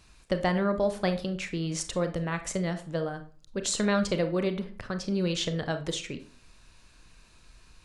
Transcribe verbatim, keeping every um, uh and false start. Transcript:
the venerable flanking trees toward the Maxineff villa, which surmounted a wooded continuation of the street.